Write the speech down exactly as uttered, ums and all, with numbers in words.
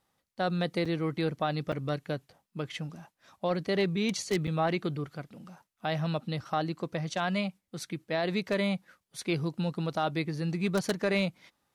تب میں تیری روٹی اور پانی پر برکت بخشوں گا اور تیرے بیچ سے بیماری کو دور کر دوں گا۔ آئے ہم اپنے خالق کو پہچانیں، اس کی پیروی کریں، اس کے حکموں کے مطابق زندگی بسر کریں،